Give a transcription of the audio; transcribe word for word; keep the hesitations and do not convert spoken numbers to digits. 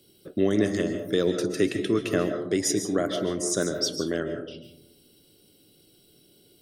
Moynihan failed to take into account basic rational incentives for marriage.